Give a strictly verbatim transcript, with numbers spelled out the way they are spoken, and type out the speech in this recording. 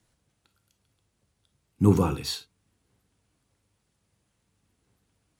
Novalis.